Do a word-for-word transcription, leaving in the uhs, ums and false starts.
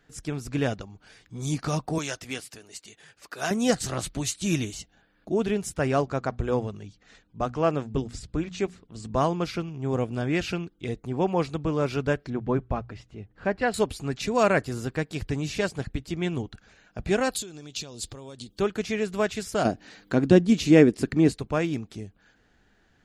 взглядом. «Никакой ответственности! Вконец распустились!» Кудрин стоял как оплеванный. Бакланов был вспыльчив, взбалмошен, неуравновешен, и от него можно было ожидать любой пакости. Хотя, собственно, чего орать из-за каких-то несчастных пяти минут? Операцию намечалось проводить только через два часа, когда дичь явится к месту поимки.